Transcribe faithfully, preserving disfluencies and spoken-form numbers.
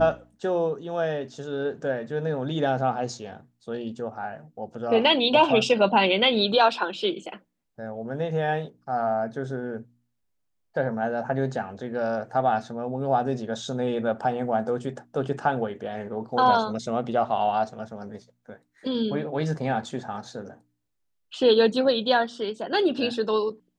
呃，就因为其实对，就是那种力量上还行，所以就还我不知道。对，那你应该很适合攀岩，那你一定要尝试一下。对，我们那天啊、呃，就是叫什么来着？他就讲这个，他把什么温哥华这几个室内的攀岩馆都去都去探过一遍，然后跟我讲什么、嗯、什么比较好啊，什么什么那些。对，嗯，我我一直挺想去尝试的。是，有机会一定要试一下。那你平时都